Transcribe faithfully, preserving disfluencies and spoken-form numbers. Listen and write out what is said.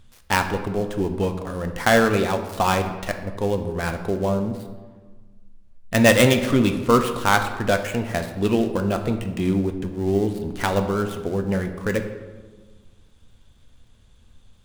applicable to a book are entirely outside technical and grammatical ones, and that any truly first-class production has little or nothing to do with the rules and calibers of ordinary critic.